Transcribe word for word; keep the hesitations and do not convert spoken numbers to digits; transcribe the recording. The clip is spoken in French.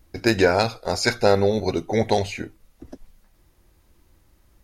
À cet égard, un certain nombre de contentieux.